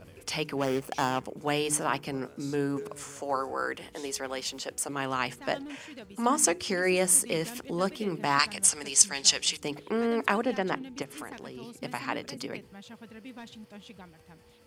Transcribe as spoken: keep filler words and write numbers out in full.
takeaways of ways that I can move forward in these relationships in my life. But I'm also curious if, looking back at some of these friendships, you think, mm, I would have done that differently if I had it to do it.